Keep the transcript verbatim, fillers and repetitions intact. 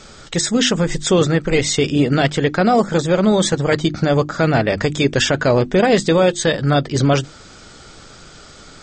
Слышав официозной прессе и на телеканалах, развернулась отвратительная вакханалия. Какие-то шакалы-пера издеваются над изможденными